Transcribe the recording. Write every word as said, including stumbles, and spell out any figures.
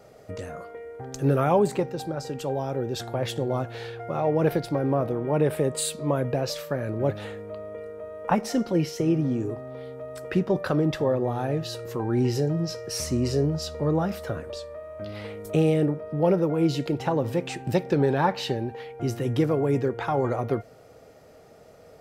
down. And then I always get this message a lot, or this question a lot. Well, what if it's my mother? What if it's my best friend? What? I'd simply say to you, people come into our lives for reasons, seasons, or lifetimes. And one of the ways you can tell a vic- victim in action is they give away their power to other people.